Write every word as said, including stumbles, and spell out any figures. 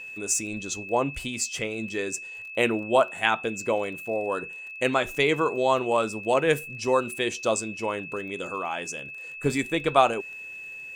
in the scene, just one piece changes and what happens going forward. And my favorite one was, what if Jordan Fish doesn't join Bring Me the Horizon? Because you think about it,